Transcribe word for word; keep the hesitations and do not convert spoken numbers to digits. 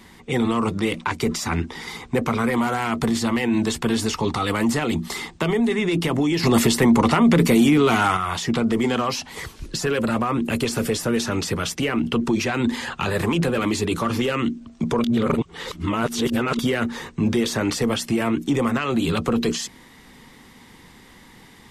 en honor d'aquest sant. Ne parlarem ara precisament després d'escoltar l'Evangeli. També hem de dir que avui és una festa important perquè ahir la ciutat de Vinaròs celebrava aquesta festa de Sant Sebastià, tot pujant a l'ermita de la Misericòrdia per la de Sant Sebastià i demanant-li la protecció